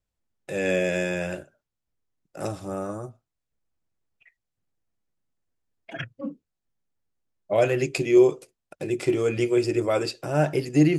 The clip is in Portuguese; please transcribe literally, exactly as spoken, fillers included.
É. Aham. Olha, ele criou, ele criou línguas derivadas. Ah, ele derivou